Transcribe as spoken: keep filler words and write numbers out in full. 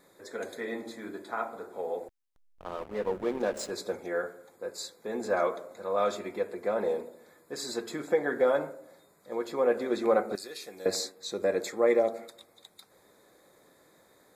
It's going to fit into the top of the pole. Uh, we have a wing nut system here that spins out that allows you to get the gun in. This is a two-finger gun, and what you want to do is you want to position this so that it's right up